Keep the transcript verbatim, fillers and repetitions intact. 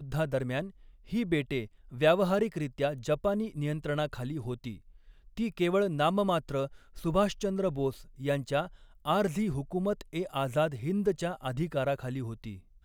युद्धादरम्यान ही बेटे व्यावहारिकरित्या जपानी नियंत्रणाखाली होती, ती केवळ नाममात्र सुभाषचंद्र बोस यांच्या आरझी हुकुमत ए आझाद हिंदच्या अधिकाराखाली होती.